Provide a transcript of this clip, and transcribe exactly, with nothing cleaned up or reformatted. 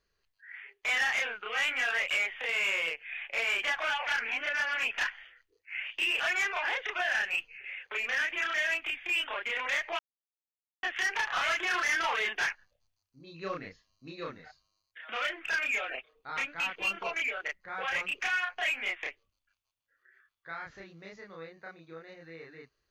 era el dueño de ese, eh, ya colaboramiento de la unidad. Y oye, mujer, super Dani, primero Yerulé veinticinco, Yerulé sesenta, ahora Yerulé noventa. Millones, millones. noventa millones, ah, veinticinco millones, cada, y cada seis meses. Cada seis meses noventa millones de, de